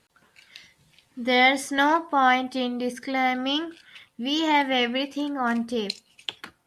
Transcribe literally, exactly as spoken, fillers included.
There's no point in disclaiming we have everything on tape.